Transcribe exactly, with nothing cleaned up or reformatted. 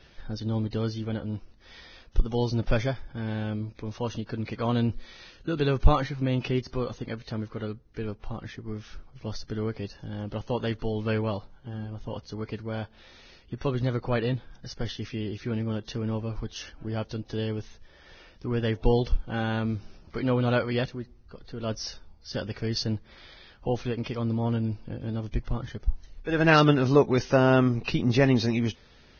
as he normally does. He went out and put the balls in the pressure, um, but unfortunately couldn't kick on. And a little bit of a partnership for me and Keats, but I think every time we've got a bit of a partnership, we've, we've lost a bit of wicket. Uh, but I thought they bowled very well. Uh, I thought it's a wicket where you're probably never quite in, especially if you if you're only going at two and over, which we have done today with the way they've bowled. Um, but no, we're not out of it yet. We've got two lads set at the crease, and hopefully they can kick on the morning and, and have a big partnership. Bit of an element of luck with um, Keaton Jennings. I think he was